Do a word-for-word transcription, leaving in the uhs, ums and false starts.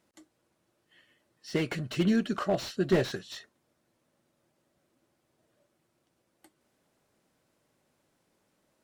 They continued across the desert.